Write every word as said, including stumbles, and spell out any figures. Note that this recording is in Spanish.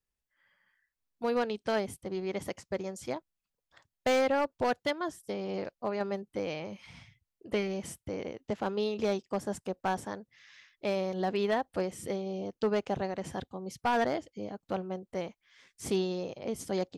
Muy bonito este, vivir esa experiencia, pero por temas de, obviamente, de, este, de familia y cosas que pasan en la vida, pues eh, tuve que regresar con mis padres. Eh, actualmente sí estoy aquí